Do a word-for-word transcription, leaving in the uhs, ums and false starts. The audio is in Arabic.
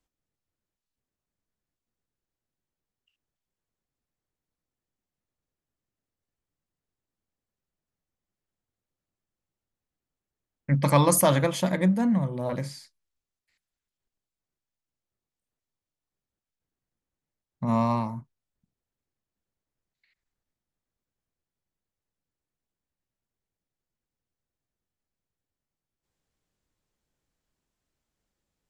انت خلصت اشغال شقة جدا ولا لسه؟ اه.